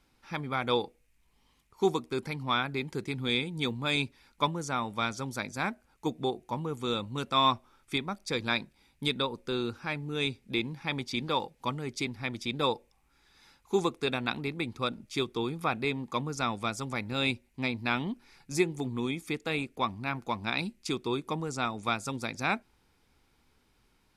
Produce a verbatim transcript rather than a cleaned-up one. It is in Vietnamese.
hai mươi ba độ. Khu vực từ Thanh Hóa đến Thừa Thiên Huế nhiều mây, có mưa rào và dông rải rác, cục bộ có mưa vừa, mưa to, phía Bắc trời lạnh, nhiệt độ từ hai mươi đến hai mươi chín độ, có nơi trên hai mươi chín độ. Khu vực từ Đà Nẵng đến Bình Thuận, chiều tối và đêm có mưa rào và dông vài nơi, ngày nắng, riêng vùng núi phía Tây Quảng Nam, Quảng Ngãi, chiều tối có mưa rào và dông rải rác.